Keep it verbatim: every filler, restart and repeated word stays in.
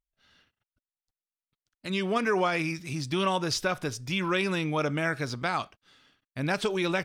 And you wonder why he, he's doing all this stuff that's derailing what America's about. And that's what we elect